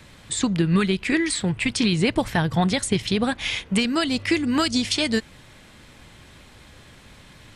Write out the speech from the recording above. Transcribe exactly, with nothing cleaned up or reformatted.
soupes de molécules sont utilisées pour faire grandir ces fibres, des molécules modifiées de